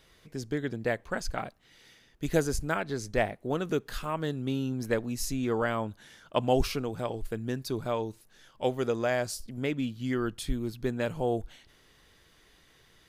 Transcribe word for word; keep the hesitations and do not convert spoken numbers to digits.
This is bigger than Dak Prescott, because it's not just Dak. One of the common memes that we see around emotional health and mental health over the last maybe year or two has been that whole